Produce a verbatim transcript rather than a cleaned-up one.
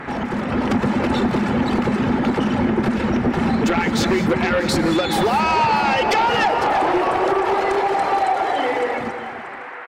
Drag screen for Eriksson, who lets fly. Got it!